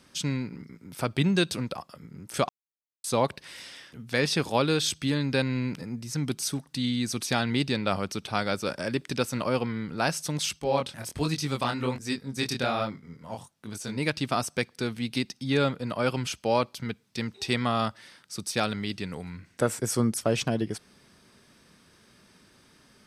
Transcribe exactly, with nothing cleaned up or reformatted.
verbindet und für sorgt. Welche Rolle spielen denn in diesem Bezug die sozialen Medien da heutzutage? Also erlebt ihr das in eurem Leistungssport als positive Wandlung? Se- seht ihr da auch gewisse negative Aspekte? Wie geht ihr in eurem Sport mit dem Thema soziale Medien um? Das ist so ein zweischneidiges